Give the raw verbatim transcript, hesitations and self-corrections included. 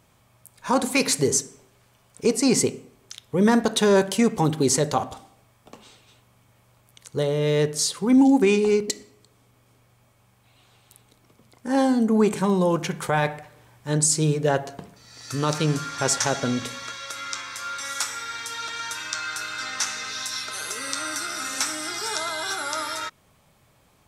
How to fix this? It's easy. Remember the cue point we set up. Let's remove it. And we can load the track and see that nothing has happened.